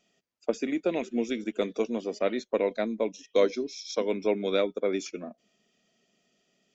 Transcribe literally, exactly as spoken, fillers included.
Faciliten els músics i cantors necessaris per al cant dels gojos segons el model tradicional.